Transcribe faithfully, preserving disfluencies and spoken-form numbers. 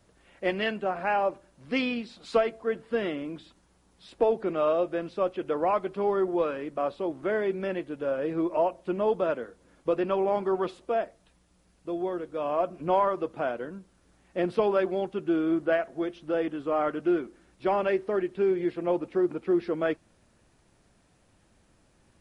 and then to have these sacred things spoken of in such a derogatory way by so very many today who ought to know better, but they no longer respect the Word of God nor the pattern, and so they want to do that which they desire to do. John eight thirty-two, you shall know the truth, and the truth shall make